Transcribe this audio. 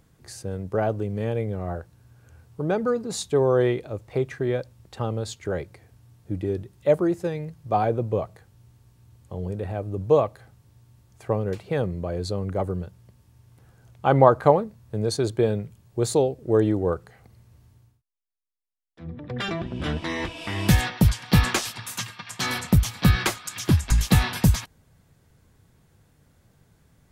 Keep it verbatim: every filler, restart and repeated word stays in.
and Bradley Manning are, remember the story of Patriot Thomas Drake, who did everything by the book, only to have the book thrown at him by his own government. I'm Mark Cohen, and this has been Whistle Where You Work.